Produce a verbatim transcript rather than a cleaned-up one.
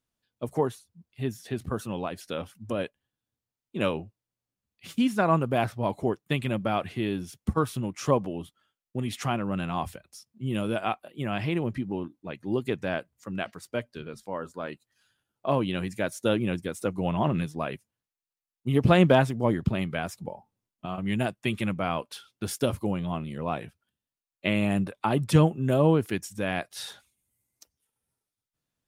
of course, his his personal life stuff, but you know, he's not on the basketball court thinking about his personal troubles when he's trying to run an offense. You know, that, I, you know, I hate it when people like look at that from that perspective, as far as like, oh, you know, he's got stuff, you know, he's got stuff going on in his life. When you're playing basketball, you're playing basketball. Um, you're not thinking about the stuff going on in your life. And I don't know if it's that,